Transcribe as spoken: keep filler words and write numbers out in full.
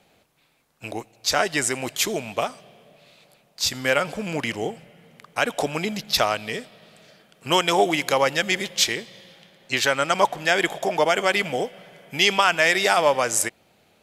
ngo cyageze mu cyumba kimera nk'umuriro ariko munini cyane, noneho wigabanyamo ibice ijana na makumyabiri kuko ngo bari barimo n'Imana yari yababaze.